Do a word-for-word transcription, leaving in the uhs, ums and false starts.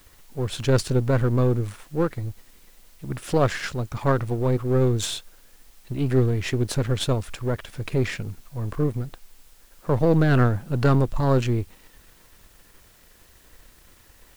or suggested a better mode of working, it would flush like the heart of a white rose, and eagerly she would set herself to rectification or improvement. Her whole manner a dumb apology